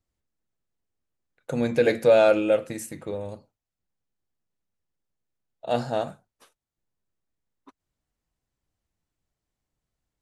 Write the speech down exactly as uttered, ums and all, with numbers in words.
como intelectual, artístico. Ajá.